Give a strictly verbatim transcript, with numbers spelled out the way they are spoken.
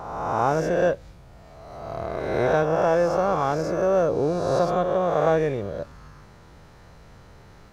මානසික ඒකාග්‍රතාවය සහ මානසිකව උන් උසස් මට්ටමක තබා ගැනීමට